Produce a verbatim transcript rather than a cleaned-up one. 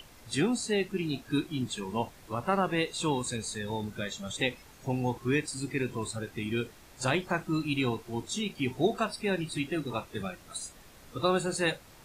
純正クリニック院長の渡辺翔先生をお迎えしまして、今後増え続けるとされている在宅医療と地域包括ケアについて伺ってまいります。渡辺先生、